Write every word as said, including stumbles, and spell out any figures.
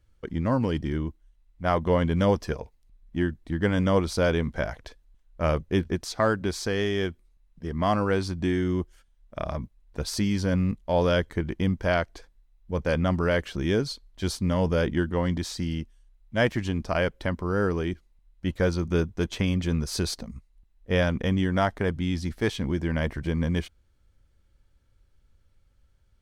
what you normally do, now going to no-till. You're you're going to notice that impact. Uh, it, it's hard to say the amount of residue, um, the season, all that could impact what that number actually is. Just know that you're going to see nitrogen tie up temporarily because of the, the change in the system. And and you're not going to be as efficient with your nitrogen initially.